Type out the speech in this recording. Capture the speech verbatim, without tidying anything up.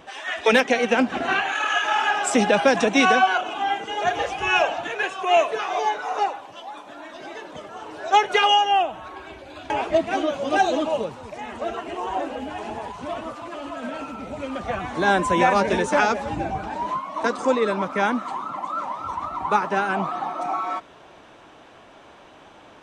هناك إذن استهدافات جديدة. الآن سيارات الإسعاف تدخل إلى المكان بعد أن